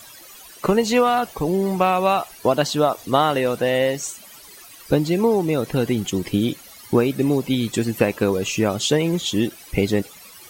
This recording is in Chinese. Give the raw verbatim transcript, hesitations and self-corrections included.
こんにちは、こんばんは，私はマリオです。本节目没有特定主题，唯一的目的就是在各位需要声音时陪着你。